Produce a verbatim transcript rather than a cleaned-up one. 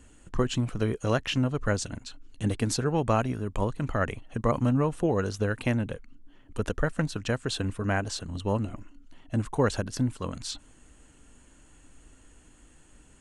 approaching for the election of a president, and a considerable body of the Republican Party had brought Monroe forward as their candidate, but the preference of Jefferson for Madison was well known, and of course had its influence.